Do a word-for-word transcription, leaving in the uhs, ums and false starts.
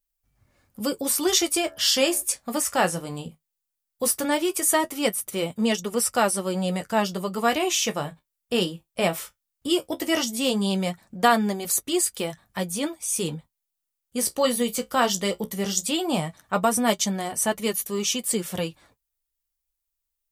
Вы услышите шесть высказываний. Установите соответствие между высказываниями каждого говорящего A, F и утверждениями, данными в списке один семь. Используйте каждое утверждение, обозначенное соответствующей цифрой,